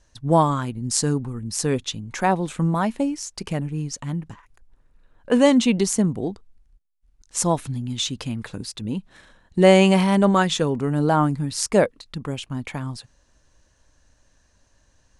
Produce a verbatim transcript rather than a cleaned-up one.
wide and sober and searching, travelled from my face to Kennedy's and back. Then she dissembled, softening as she came close to me, laying a hand on my shoulder and allowing her skirt to brush my trousers.